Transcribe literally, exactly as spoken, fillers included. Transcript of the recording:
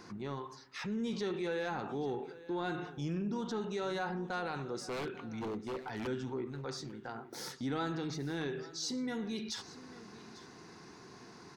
합리적이어야 하고 또한 인도적이어야 한다라는 것을 우리에게 알려주고 있는 것입니다. 이러한 정신을 신명기